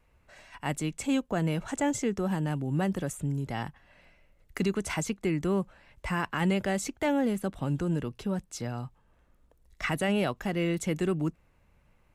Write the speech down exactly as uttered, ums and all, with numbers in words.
아직 체육관에 화장실도 하나 못 만들었습니다. 그리고 자식들도 다 아내가 식당을 해서 번 돈으로 키웠죠. 가장의 역할을 제대로 못